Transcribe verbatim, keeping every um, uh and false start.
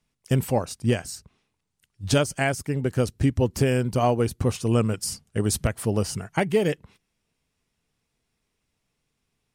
enforced, yes. Just asking because people tend to always push the limits, a respectful listener. I get it.